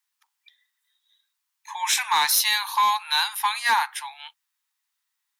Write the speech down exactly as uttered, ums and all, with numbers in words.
普什马先蒿南方亚种。